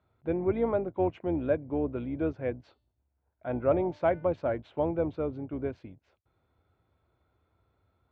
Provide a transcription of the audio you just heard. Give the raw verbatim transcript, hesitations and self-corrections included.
Then William and the coachman let go the leaders' heads, and running side by side swung themselves into their seats.